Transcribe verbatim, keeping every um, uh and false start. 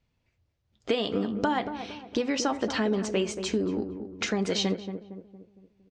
thing, but give yourself the time and space to transition